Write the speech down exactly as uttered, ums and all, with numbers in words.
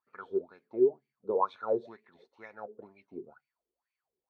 representatiu de l'església cristiana primitiva.